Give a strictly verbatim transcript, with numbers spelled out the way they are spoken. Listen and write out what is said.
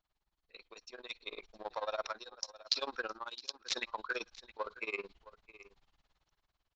eh, cuestiones que como para paliar la separación, pero no hay cuestiones concretas, porque, porque